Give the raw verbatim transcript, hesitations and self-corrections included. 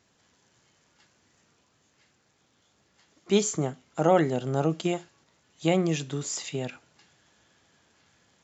песня roller на руке я не жду сфер